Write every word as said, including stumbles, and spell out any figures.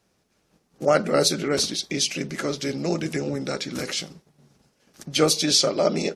Why do I say the rest is history? Because they know they didn't win that election. Justice Salami